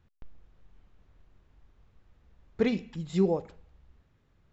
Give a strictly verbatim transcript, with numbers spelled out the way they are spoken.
при идиот